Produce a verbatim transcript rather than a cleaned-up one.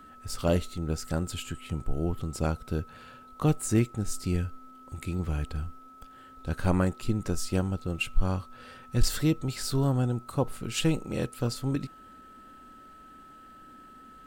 Es reichte ihm das ganze Stückchen Brot und sagte, »Gott segne es dir«, und ging weiter. Da kam ein Kind, das jammerte und sprach, »Es friert mich so an meinem Kopf, schenk mir etwas, womit ich